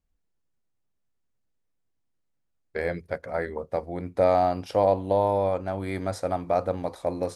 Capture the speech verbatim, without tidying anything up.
فهمتك، ايوه. طب وانت ان شاء الله ناوي مثلا بعد ما تخلص